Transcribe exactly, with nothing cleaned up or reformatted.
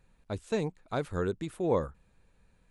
I think I've heard it before.